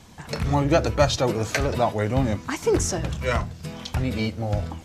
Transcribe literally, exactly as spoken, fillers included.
Well, you get the best out of the fillet that way, don't you? I think so. Yeah. I need to eat more.